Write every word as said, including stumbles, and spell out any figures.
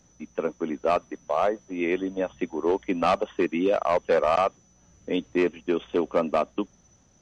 de tranquilidade, de paz, e ele me assegurou que nada seria alterado em termos de eu ser o candidato do